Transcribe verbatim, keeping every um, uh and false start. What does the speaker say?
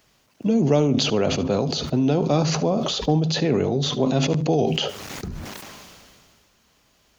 No roads were ever built, and no earthworks or materials were ever bought.